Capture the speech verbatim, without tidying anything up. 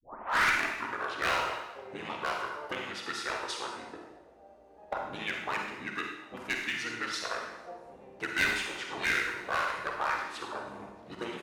Rasgal, me mandaram um prêmio especial pra sua vida. A minha mãe querida, um feliz aniversário. Que Deus continue a ajudar ainda mais no seu caminho. E daí